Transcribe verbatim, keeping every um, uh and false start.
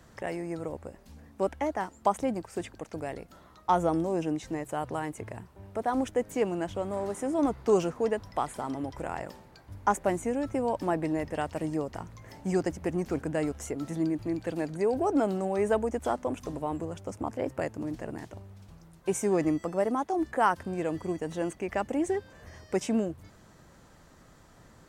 краю Европы. Вот это последний кусочек Португалии. А за мной уже начинается Атлантика. Потому что темы нашего нового сезона тоже ходят по самому краю. А спонсирует его мобильный оператор Йота. Йота теперь не только дает всем безлимитный интернет где угодно, но и заботится о том, чтобы вам было что смотреть по этому интернету. И сегодня мы поговорим о том, как миром крутят женские капризы, почему